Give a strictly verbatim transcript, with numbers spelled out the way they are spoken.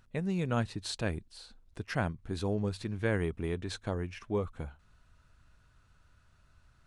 In the United States, the tramp is almost invariably a discouraged worker.